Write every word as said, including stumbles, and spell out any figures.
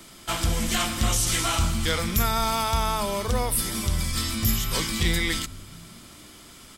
Κερνά ορόφημα στο κήλικ.